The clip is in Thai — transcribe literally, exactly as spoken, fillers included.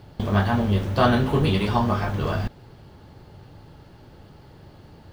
ประมาณห้าโมงเย็นตอนนั้นคุณผู้หญิงอยู่ที่ห้องป่ะครับหรือว่า